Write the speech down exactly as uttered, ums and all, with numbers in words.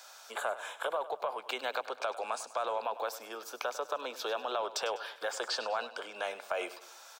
Ikga re ba kopa ho kenya ka potlako masepala wa Makwasi Hills tla sa tsamaiso ya molaotheo ya section one three nine five.